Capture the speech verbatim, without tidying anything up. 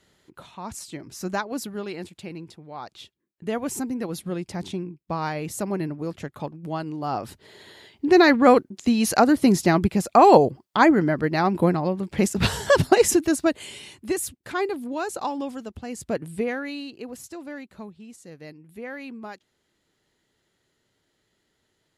costumes. So that was really entertaining to watch. There was something that was really touching by someone in a wheelchair called One Love. And then I wrote these other things down because, oh, I remember now. I'm going all over the place, place with this, but this kind of was all over the place, but very, it was still very cohesive and very much